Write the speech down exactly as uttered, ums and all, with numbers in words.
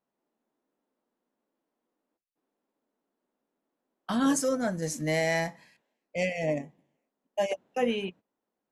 ああ、そうなんですね。ええ。やっぱり、